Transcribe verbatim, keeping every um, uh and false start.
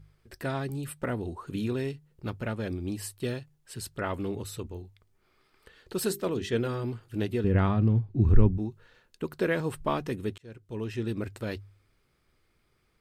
Setkání v pravou chvíli, na pravém místě se správnou osobou. To se stalo ženám v neděli ráno u hrobu, do kterého v pátek večer položili mrtvé.